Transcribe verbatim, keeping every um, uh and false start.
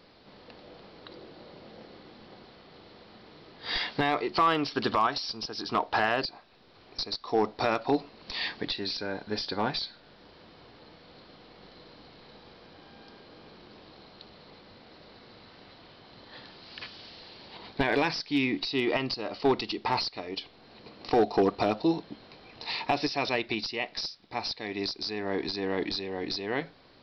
Now it finds the device and says it's not paired. It says cord purple, which is uh, this device. Now it'll ask you to enter a four digit passcode for cord purple. As this has A P T X, the passcode is zero zero zero zero.